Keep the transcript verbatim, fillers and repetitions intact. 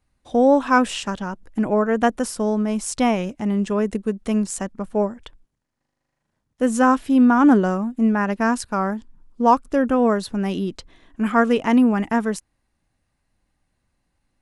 whole house shut up, in order that the soul may stay and enjoy the good things set before it. The Zafi Manalo in Madagascar lock their doors when they eat, and hardly anyone ever